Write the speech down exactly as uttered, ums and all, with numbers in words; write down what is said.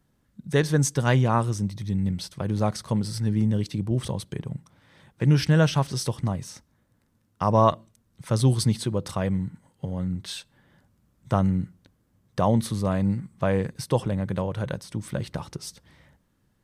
selbst wenn es drei Jahre sind, die du dir nimmst, weil du sagst, komm, es ist eine, wie eine richtige Berufsausbildung. Wenn du schneller schaffst, ist doch nice. Aber versuch es nicht zu übertreiben und dann down zu sein, weil es doch länger gedauert hat, als du vielleicht dachtest.